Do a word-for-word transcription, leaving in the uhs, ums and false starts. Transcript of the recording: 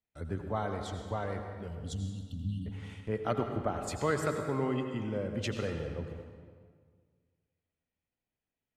del quale, sul quale bisogna eh, ad occuparsi. Poi è stato con noi il vice premier, okay?